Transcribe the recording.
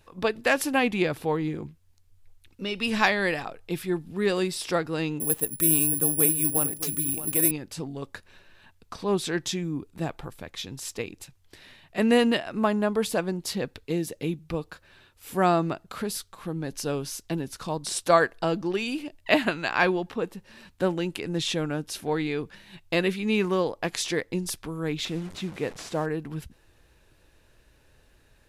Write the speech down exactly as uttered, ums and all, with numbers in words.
But that's an idea for you. Maybe hire it out if you're really struggling with it being the way you want it to be and getting it to look closer to that perfection state. And then my number seven tip is a book from Chris Kremitzos, and it's called Start Ugly, and I will put the link in the show notes for you. And if you need a little extra inspiration to get started with